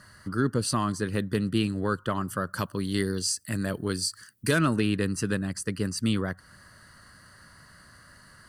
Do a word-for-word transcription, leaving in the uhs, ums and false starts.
group of songs that had been being worked on for a couple years and that was gonna lead into the next Against Me record.